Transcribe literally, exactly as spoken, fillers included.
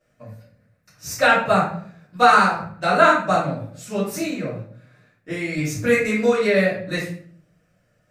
Scappa, va da Labano, suo zio, e prende in moglie le,